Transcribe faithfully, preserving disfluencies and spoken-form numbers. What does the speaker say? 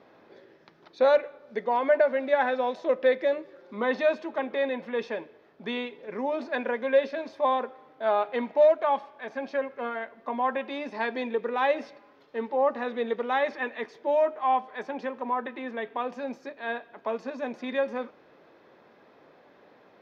Sir, the Government of India has also taken measures to contain inflation. The rules and regulations for uh, import of essential uh, commodities have been liberalized. Import has been liberalized, and export of essential commodities like pulses, uh, pulses and cereals have